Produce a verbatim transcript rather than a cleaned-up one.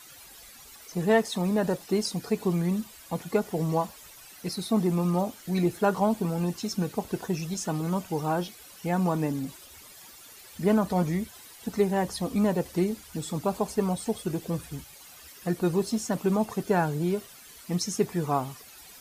Ces réactions inadaptées sont très communes, en tout cas pour moi, et ce sont des moments où il est flagrant que mon autisme porte préjudice à mon entourage et à moi-même. Bien entendu, toutes les réactions inadaptées ne sont pas forcément source de conflit. Elles peuvent aussi simplement prêter à rire, même si c'est plus rare.